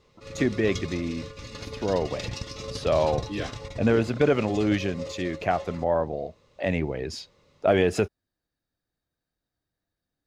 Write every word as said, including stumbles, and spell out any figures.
too big to be throwaway. So yeah, and there was a bit of an allusion to Captain Marvel, anyways. I mean, it's a